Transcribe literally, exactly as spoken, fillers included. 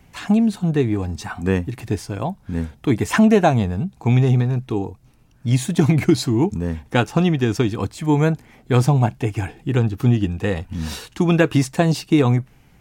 상임선대위원장 네. 이렇게 됐어요. 네. 또 이게 상대당에는 국민의힘에는 또 이수정 교수가 네. 선임이 돼서 이제 어찌 보면 여성 맞대결 이런 분위기인데 음. 두 분 다 비슷한 시기에 영입